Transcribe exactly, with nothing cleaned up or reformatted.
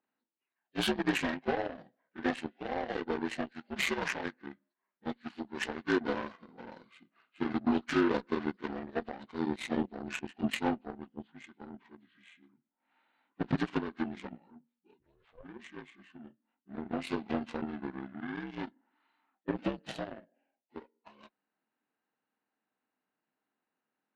Et ça ne déchire pas, et dans ce cas, eh ben, le sang qui coule, c'est la charité. Donc il faut que la charité, ben, voilà, c'est de bloquer à tel et tel endroit par un cas de sang, par des choses comme ça, par des conflits, c'est quand même très difficile. Et peut-être qu'elle a été mise à mal. Dans les familles aussi, assez souvent. Mais dans cette grande famille de l'Église, on comprend